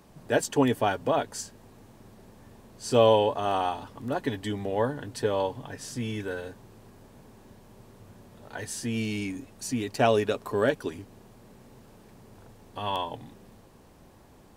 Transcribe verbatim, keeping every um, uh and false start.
that's twenty-five bucks. So uh, I'm not going to do more until I see the I see see it tallied up correctly. Um,